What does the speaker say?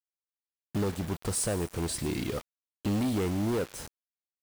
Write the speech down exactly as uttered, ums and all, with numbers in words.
Ноги будто сами понесли ее. Лия, нет!